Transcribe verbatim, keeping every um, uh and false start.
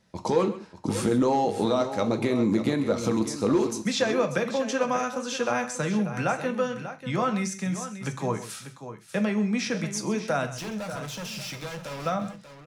הכל, ולא רק המגן מגן והחלוץ חלוץ. מי שהיו הבקבון של המערך הזה של אייקס היו בלקנברג, יוהן ניסקינס וקרויף. הם היו מי שביצעו את האג'נדה החדשה ששיגעה את העולם